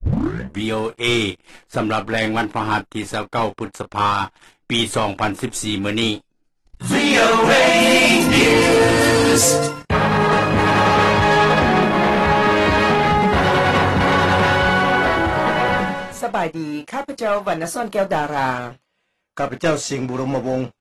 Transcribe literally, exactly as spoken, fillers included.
วี โอ เอ สำหรับแรงวันพฤหัสที่ยี่สิบเก้าพฤษภาคมปีสองพันสิบสี่มื้อนี้ วี โอ เอ Newsสบายดีข้าพเจ้าวรรณซ่อนแก้วดาราข้าพเจ้าสิงห์บุรมวงศ์